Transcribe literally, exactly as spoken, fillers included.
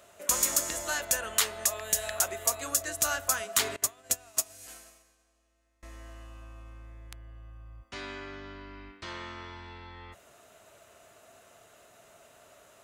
Fucking with this life that I'm living. Oh, yeah. I be fucking with this life, I ain't kidding.